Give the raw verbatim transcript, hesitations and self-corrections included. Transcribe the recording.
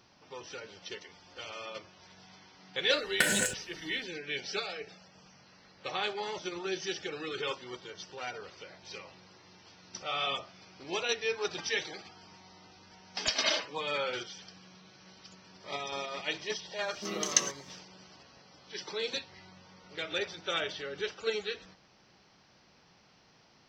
both sides of the chicken. Uh, and the other reason is if you're using it inside, the high walls and the lid's just going to really help you with that splatter effect. So, uh, what I did with the chicken was uh, I just have some, just cleaned it. I've got legs and thighs here. I just cleaned it.